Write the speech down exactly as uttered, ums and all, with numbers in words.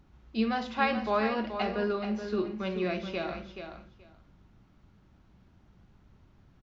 You must try boiled abalone soup when you are here.